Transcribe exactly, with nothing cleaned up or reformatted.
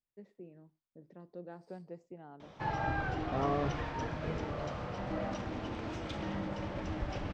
Intestino, del tratto gastrointestinale. Ah,